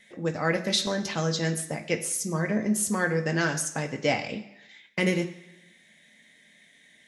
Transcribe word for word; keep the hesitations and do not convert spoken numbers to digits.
with artificial intelligence that gets smarter and smarter than us by the day. And it is